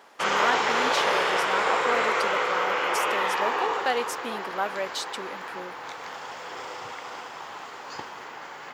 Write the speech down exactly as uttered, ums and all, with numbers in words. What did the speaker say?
Not being shared is not uploaded to the cloud. It stays local, but it's being leveraged to improve.